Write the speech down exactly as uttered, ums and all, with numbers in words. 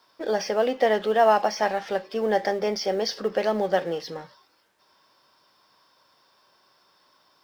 La seva literatura va passar a reflectir una tendència més propera al modernisme.